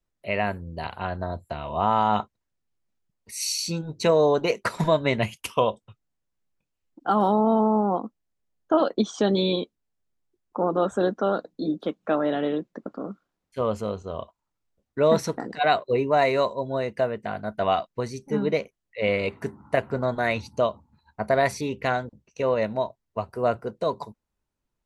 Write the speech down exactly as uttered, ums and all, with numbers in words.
選んだあなたは、慎重でこまめな人。ああ、と一緒に行動するといい結果を得られるってこと？そうそうそう。ろうそ確かに。くからお祝いを思い浮かべたあなたは、ポジテうん。ィブで、えー屈託のない人。新しい環境へもワクワクと